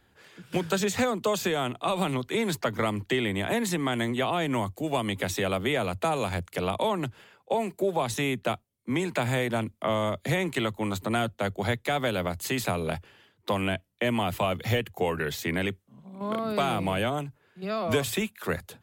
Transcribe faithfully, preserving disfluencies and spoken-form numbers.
Mutta siis he on tosiaan avannut Instagram-tilin ja ensimmäinen ja ainoa kuva, mikä siellä vielä tällä hetkellä on, on kuva siitä, miltä heidän ö, henkilökunnasta näyttää, kun he kävelevät sisälle tonne M I viisi Headquartersiin, eli Oi. päämajaan. Joo. The Secret